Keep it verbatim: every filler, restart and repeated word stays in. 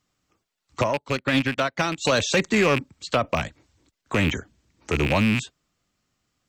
Call click grainger dot com slash safety or stop by. Grainger, for the ones